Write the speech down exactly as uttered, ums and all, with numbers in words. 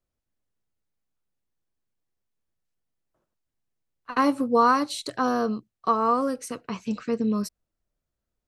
I've watched um all except I think for the most